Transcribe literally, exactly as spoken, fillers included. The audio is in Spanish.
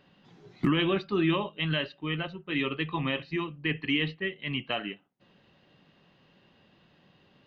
Luego estudió en la Escuela Superior de Comercio de Trieste en Italia.